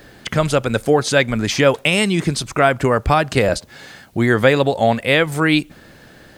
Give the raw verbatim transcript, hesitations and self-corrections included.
comes up in the fourth segment of the show, and you can subscribe to our podcast. We are available on every